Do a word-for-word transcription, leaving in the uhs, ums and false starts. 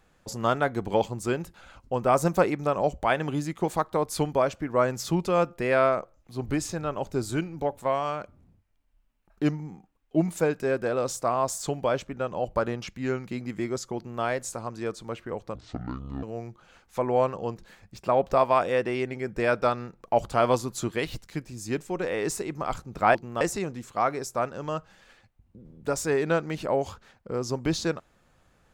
auseinandergebrochen sind. Und da sind wir eben dann auch bei einem Risikofaktor, zum Beispiel Ryan Suter, der so ein bisschen dann auch der Sündenbock war im Umfeld der Dallas Stars, zum Beispiel dann auch bei den Spielen gegen die Vegas Golden Knights. Da haben sie ja zum Beispiel auch dann Verlängerung verloren. Und ich glaube, da war er derjenige, der dann auch teilweise zu Recht kritisiert wurde. Er ist eben achtunddreißig und die Frage ist dann immer, das erinnert mich auch äh, so ein bisschen